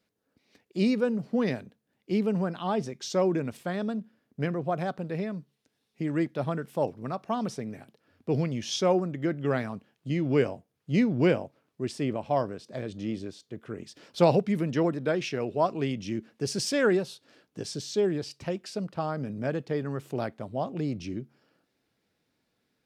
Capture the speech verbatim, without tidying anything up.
Even when, even when Isaac sowed in a famine, remember what happened to him? He reaped a hundredfold. We're not promising that. But when you sow into good ground, you will, you will receive a harvest as Jesus decrees. So I hope you've enjoyed today's show. What leads you? This is serious. This is serious. Take some time and meditate and reflect on what leads you